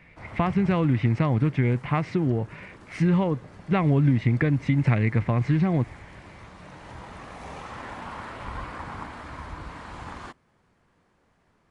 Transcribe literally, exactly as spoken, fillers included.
发生在我旅行上，我就觉得它是我之后让我旅行更精彩的一个方式。就像我。